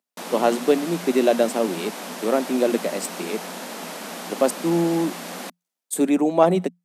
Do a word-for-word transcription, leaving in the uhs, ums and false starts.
So husband ni kerja ladang sawit, diorang tinggal dekat estate. Lepas tu suri rumah ni